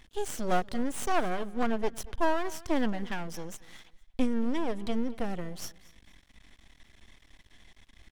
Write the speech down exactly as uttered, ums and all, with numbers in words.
He slept in the cellar of one of its poorest tenement houses and lived in the gutters.